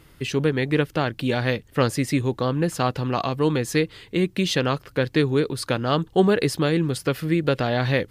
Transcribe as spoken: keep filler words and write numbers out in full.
इस शोबे में गिरफ्तार किया है। फ्रांसीसी हुकाम ने सात हमलावरों में से एक की शनाख्त करते हुए उसका नाम उमर इस्माइल मुस्तफवी बताया है।